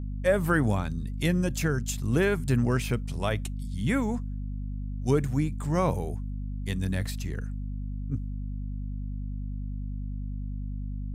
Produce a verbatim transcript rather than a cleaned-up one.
everyone in the church lived and worshiped like you, would we grow in the next year?